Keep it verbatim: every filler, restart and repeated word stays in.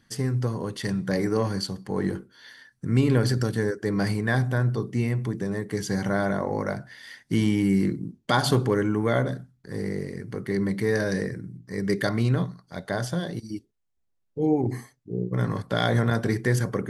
novecientos ochenta y dos esos pollos. mil novecientos ochenta, ¿te imaginas tanto tiempo y tener que cerrar ahora? Y paso por el lugar eh, porque me queda de, de- de camino a casa y uff, una nostalgia, una tristeza porque